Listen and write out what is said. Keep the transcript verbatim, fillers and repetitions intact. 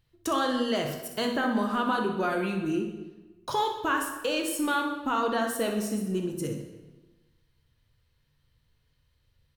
turn left enter Muhammadu Buhari way, come pass Aceman Powder Services Limited.